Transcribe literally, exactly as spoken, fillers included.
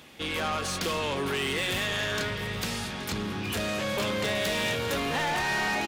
Our story ends. Forget the past.